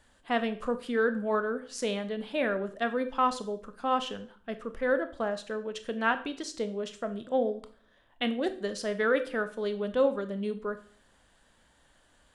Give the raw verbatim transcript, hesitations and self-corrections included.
Having procured mortar, sand, and hair with every possible precaution, I prepared a plaster which could not be distinguished from the old, and with this I very carefully went over the new brick.